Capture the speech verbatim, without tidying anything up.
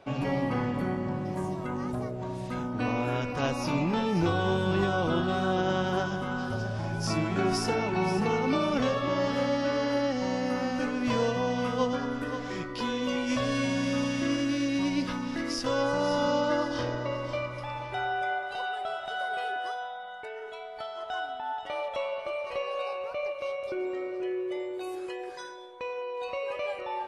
私のような強さを守れるよきっと